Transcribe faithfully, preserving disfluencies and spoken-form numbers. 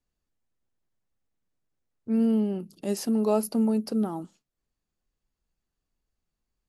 Hum, esse eu não gosto muito, não.